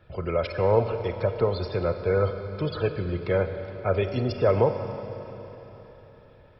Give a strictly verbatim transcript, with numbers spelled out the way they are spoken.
De la Chambre et quatorze sénateurs, tous républicains, avaient initialement